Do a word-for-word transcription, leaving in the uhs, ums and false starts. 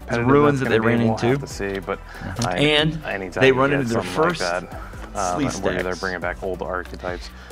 It's ruins that they ran into. We'll have to see, but mm-hmm. I, and they run into their first like that, um, sleeve where they're bringing back old archetypes.